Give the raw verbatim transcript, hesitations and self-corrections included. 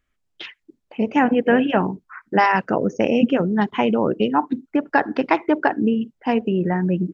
Thế theo như tớ hiểu là cậu sẽ kiểu như là thay đổi cái góc tiếp cận, cái cách tiếp cận đi, thay vì là mình